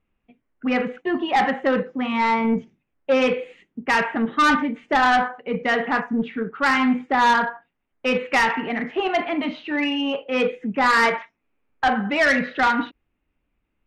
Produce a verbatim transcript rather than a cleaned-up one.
We have a spooky episode planned. It's got some haunted stuff. It does have some true crime stuff. It's got the entertainment industry. It's got a very strong